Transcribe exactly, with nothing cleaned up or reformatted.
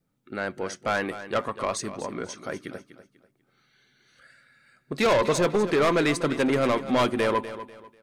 näin poispäin, niin jakakaa sivua myös kaikille. Mut joo, tosiaan puhuttiin Ameliista, miten ihana maaginen elokuva